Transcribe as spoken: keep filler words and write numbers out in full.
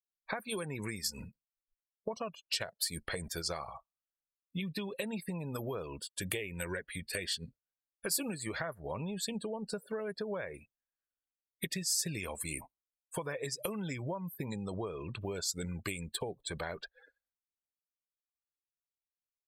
Have you any reason? What odd chaps you painters are. You do anything in the world to gain a reputation. As soon as you have one, you seem to want to throw it away. It is silly of you, for there is only one thing in the world worse than being talked about.